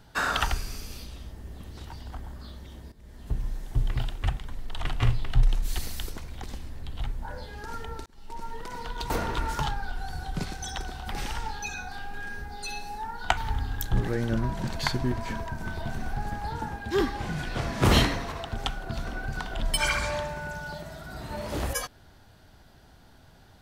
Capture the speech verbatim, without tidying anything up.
Reyna'nın ikisi büyük.